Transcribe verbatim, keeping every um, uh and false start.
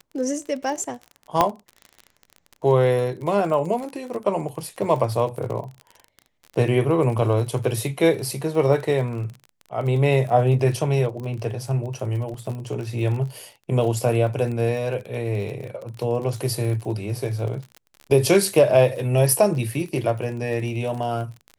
No sé si te pasa. Ah, pues bueno, en algún momento yo creo que a lo mejor sí que me ha pasado, pero, pero yo creo que nunca lo he hecho. Pero sí que, sí que es verdad que mm, a mí me, a mí de hecho me, me interesan mucho, a mí me gustan mucho los idiomas y me gustaría aprender eh, todos los que se pudiese, ¿sabes? De hecho es que eh, no es tan difícil aprender idiomas